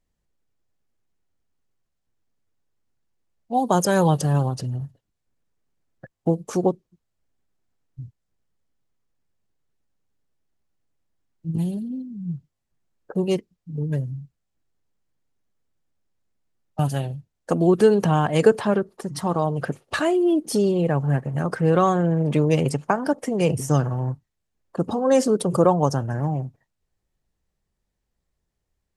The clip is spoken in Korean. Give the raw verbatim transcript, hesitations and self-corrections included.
어, 맞아요, 맞아요, 맞아요. 뭐, 그거, 음, 그게, 뭐예요? 맞아요. 그러니까 뭐든 다 에그타르트처럼 그 파이지라고 해야 되나요? 그런 류의 이제 빵 같은 게 있어요. 그 펑리수 좀 그런 거잖아요.